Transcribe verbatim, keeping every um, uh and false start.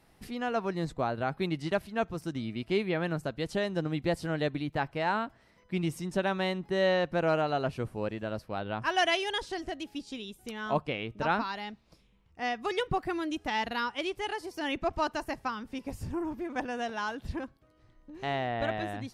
Fina la voglio in squadra, quindi Girafina al posto di Ivy, che Ivy a me non sta piacendo, non mi piacciono le abilità che ha. Quindi sinceramente per ora la lascio fuori dalla squadra. Allora io ho una scelta difficilissima Ok, tra? da fare eh, Voglio un Pokémon di terra. E di terra ci sono Hippopotas e Fanfi, che sono uno più bello dell'altro. eh... Però penso di